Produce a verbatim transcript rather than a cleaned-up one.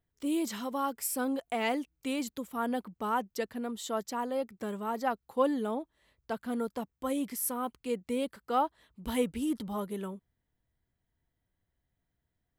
तेज हवाक सङ्ग आयल तेज तूफानक बाद जखन हम शौचालयक दरवाजा खोललहुँ तखन ओतय पैघ साँपकेँ देखि कऽ भयभीत भऽ गेलहुँ।